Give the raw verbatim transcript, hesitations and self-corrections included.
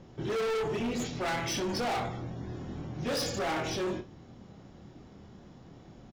build these fractions up. This fraction